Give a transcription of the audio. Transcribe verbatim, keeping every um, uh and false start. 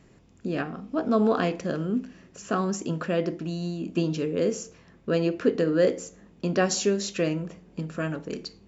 ya what normal item sounds incredibly dangerous when you put the words industrial strength in front of it